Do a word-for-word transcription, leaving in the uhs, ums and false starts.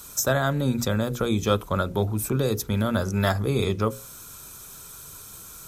بستر امن اینترنت را ایجاد کند با حصول اطمینان از نحوه اجرا